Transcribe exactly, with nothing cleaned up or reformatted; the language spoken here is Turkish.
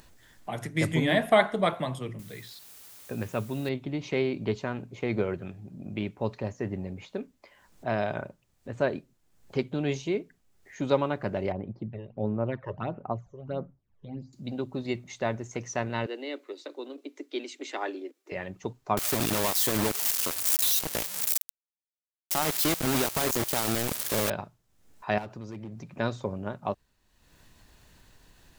Artık biz Ya dünyaya bunun farklı bakmak zorundayız. mesela bununla ilgili şey geçen şey gördüm. Bir podcast'te dinlemiştim. Ee, mesela teknoloji şu zamana kadar yani iki bin onlara kadar aslında bin dokuz yüz yetmişlerde seksenlerde ne yapıyorsak onun bir tık gelişmiş haliydi. Yani çok farklı bir inovasyon yoktu. Ta ki bu yapay zekanın e, hayatımıza girdikten sonra